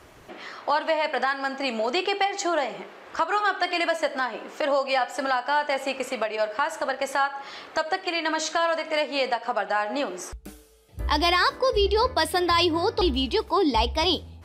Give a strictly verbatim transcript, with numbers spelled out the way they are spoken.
और वह प्रधानमंत्री मोदी के पैर छू रहे हैं। खबरों में अब तक के लिए बस इतना ही। फिर होगी आपसे मुलाकात ऐसी किसी बड़ी और खास खबर के साथ। तब तक के लिए नमस्कार और देखते रहिए द खबरदार न्यूज। अगर आपको वीडियो पसंद आई हो तो वीडियो को लाइक करें,